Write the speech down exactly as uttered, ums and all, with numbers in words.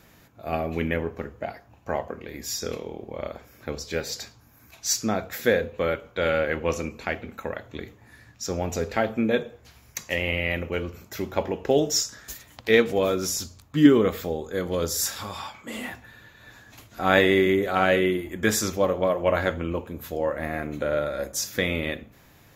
uh, we never put it back properly. So uh, it was just snug fit, but uh, it wasn't tightened correctly. So once I tightened it and went through a couple of pulls, it was beautiful. It was, oh man, I I this is what what, what I have been looking for, and uh, it's fan